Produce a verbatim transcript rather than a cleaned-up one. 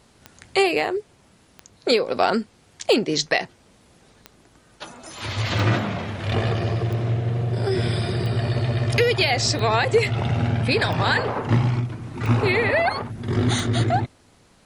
Igen. Jól van. Indítsd be. Ügyes vagy. Finoman.